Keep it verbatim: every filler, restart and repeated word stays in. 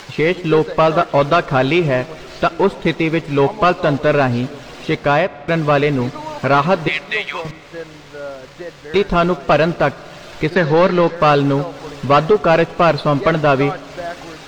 ਵਿਸ਼ੇਸ਼ ਲੋਕਪਾਲ ਦਾ ਅਹੁਦਾ ਖਾਲੀ ਹੈ ਤਾਂ ਉਸ ਸਥਿਤੀ ਵਿੱਚ ਲੋਕਪਾਲ ਤੰਤਰ ਰਾਹੀਂ ਸ਼ਿਕਾਇਤ ਕਰਨ ਵਾਲੇ ਨੂੰ ਰਾਹਤ ਦੇਣ ਦੇ ਯੋਗ ਥਾਂ ਨੂੰ ਭਰਨ ਤੱਕ ਕਿਸੇ ਹੋਰ ਲੋਕਪਾਲ ਨੂੰ ਵਾਧੂ ਕਾਰਜਭਾਰ ਸੌਂਪਣ ਦਾ ਵੀ